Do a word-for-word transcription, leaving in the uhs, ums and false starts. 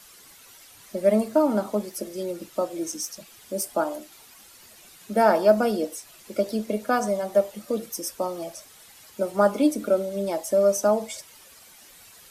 Наверняка он находится где-нибудь поблизости, в Испании. Да, я боец, и такие приказы иногда приходится исполнять. Но в Мадриде, кроме меня, целое сообщество.